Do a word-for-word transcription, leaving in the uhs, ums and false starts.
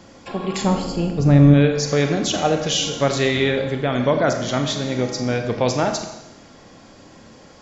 publiczności. Poznajemy swoje wnętrze, ale też bardziej uwielbiamy Boga, zbliżamy się do Niego, chcemy Go poznać.